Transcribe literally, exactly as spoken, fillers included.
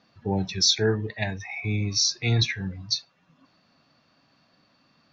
going to serve as his instrument.